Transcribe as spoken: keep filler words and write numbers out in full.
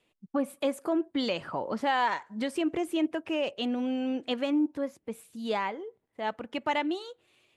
Pues es complejo, o sea, yo siempre siento que en un evento especial, o sea, porque para mí